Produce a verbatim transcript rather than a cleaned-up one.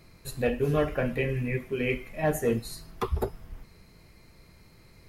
that do not contain nucleic acids.